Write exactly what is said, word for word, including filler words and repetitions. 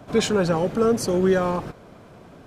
Specialized our plants, so we are